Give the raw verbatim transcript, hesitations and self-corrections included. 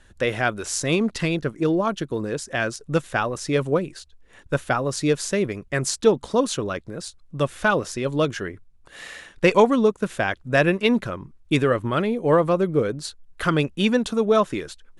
They have the same taint of illogicalness as the fallacy of waste, the fallacy of saving, and still closer likeness, the fallacy of luxury. They overlook the fact that an income, either of money or of other goods, coming even to the wealthiest,